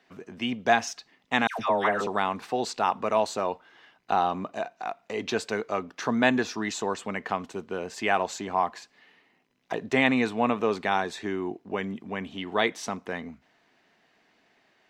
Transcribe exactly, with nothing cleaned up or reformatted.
the best N F L writers around, full stop, but also um, a, a, just a, a tremendous resource when it comes to the Seattle Seahawks. Danny is one of those guys who, when when he writes something,